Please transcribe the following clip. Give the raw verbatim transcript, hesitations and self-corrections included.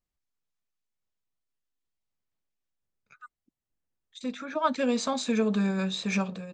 C'est toujours intéressant ce genre de ce genre de